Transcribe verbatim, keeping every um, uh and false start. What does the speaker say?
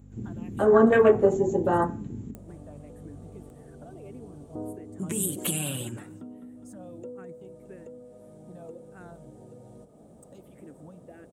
I wonder what this is about. B game. So I think that, you know, um, if you can avoid that